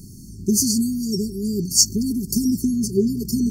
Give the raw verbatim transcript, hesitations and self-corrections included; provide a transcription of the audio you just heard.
This is an area that had spread of chemicals, a lot of chemicals.